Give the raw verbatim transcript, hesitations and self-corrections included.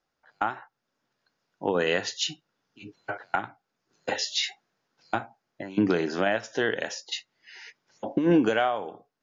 tá? Oeste e para cá, leste. Tá? É em inglês, wester, este. Um grau